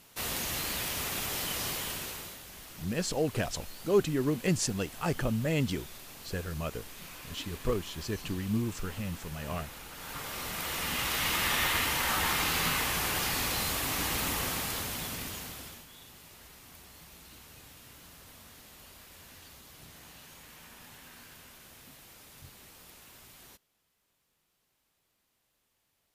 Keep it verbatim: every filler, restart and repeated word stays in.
"Miss Oldcastle, go to your room instantly, I command you," said her mother, as she approached as if to remove her hand from my arm.